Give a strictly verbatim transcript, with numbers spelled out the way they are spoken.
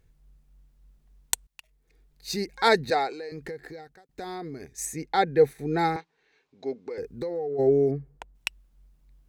Tsi adza le ŋkekea katã me si aɖe fu na gbegbedɔwɔwɔwo.